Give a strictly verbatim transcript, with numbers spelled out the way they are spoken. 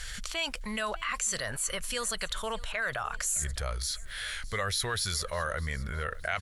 Think no accidents. It feels like a total paradox. It does. But our sources are, I mean, they're